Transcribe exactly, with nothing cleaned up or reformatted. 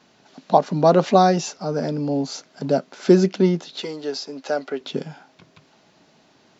Apart from butterflies, other animals adapt physically to changes in temperature.